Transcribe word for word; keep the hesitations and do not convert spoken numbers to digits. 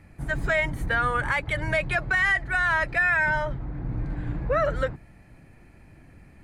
The Flintstone, I can make a bad rock girl. Woo, look.